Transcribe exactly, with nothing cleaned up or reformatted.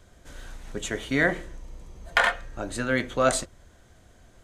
which are here, Auxiliary Plus